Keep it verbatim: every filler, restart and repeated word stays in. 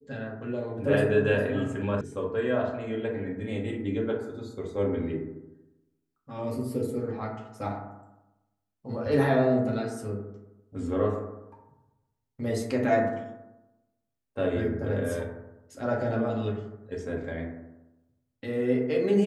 انا كل ما ده ده ده الفيلمات الصوتيه عشان يجي يقول لك ان الدنيا دي بيجيب لك صوت الصرصار بالليل. اه، صوت صرصور الحقل، صح. هو ايه الحيوان اللي مطلعش الصوت؟ الزرافه. ماشي، كده تعادل. تلاتة طيب تلاتة. آه اسألك انا بقى دوري. اسال تمام. إيه إيه- مين